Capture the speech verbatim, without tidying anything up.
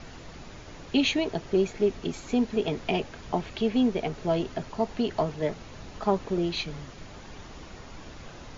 Issuing a payslip is simply an act of giving the employee a copy of the calculation.